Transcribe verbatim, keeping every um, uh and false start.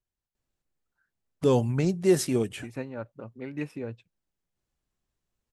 dos mil dieciocho. Sí, señor, dos mil dieciocho.